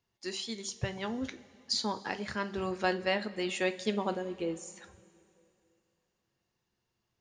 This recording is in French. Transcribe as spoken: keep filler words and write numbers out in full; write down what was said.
Deux fils espagnols sont Alejandro Valverde et Joaquim Rodríguez.